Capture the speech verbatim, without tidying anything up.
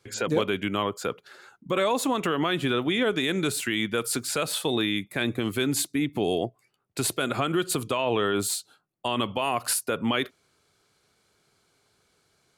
accept, yep. what they do not accept. But I also want to remind you that we are the industry that successfully can convince people to spend hundreds of dollars on a box that might